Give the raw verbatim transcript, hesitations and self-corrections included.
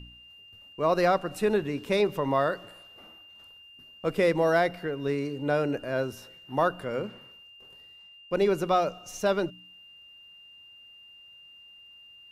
Well, the opportunity came for Mark, okay, more accurately known as Marco, when he was about seven.